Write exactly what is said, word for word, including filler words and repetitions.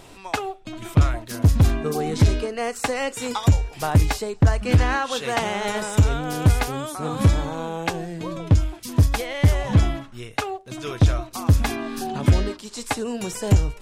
You fine, girl. The way you're shaking that sexy oh. body shaped like an hourglass. Give me some time. Yeah. Yeah. Let's do it, y'all. Uh. I wanna get you to myself.